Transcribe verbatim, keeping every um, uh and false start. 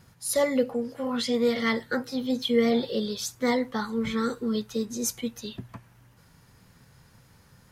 Seuls le concours général individuel et les finales par engins ont été disputés.